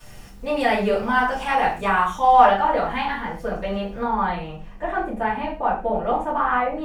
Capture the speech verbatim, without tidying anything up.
นี่มีอะไรเยอะมากก็แค่แบบยาข้อแล้วก็เดี๋ยวให้อาหารเสริมไปนิดหน่อยก็ทำจิตใจให้ปลอดโปร่งโล่งสบายไม่มี